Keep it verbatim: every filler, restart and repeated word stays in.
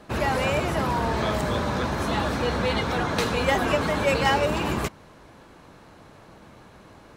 Llavero. O sea, si él viene para un porque ella siempre llega a venir.